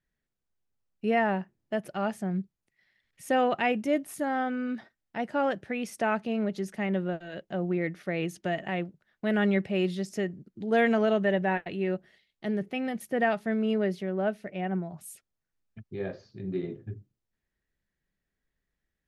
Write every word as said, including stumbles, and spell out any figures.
Yeah, that's awesome. So I did some, I call it pre-stalking, which is kind of a, a weird phrase, but I went on your page just to learn a little bit about you. And the thing that stood out for me was your love for animals. Yes, indeed.